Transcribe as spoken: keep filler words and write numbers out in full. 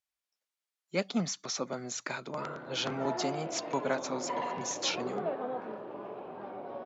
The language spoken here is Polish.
"Jakim sposobem zgadła, że młodzieniec powracał z ochmistrzynią?"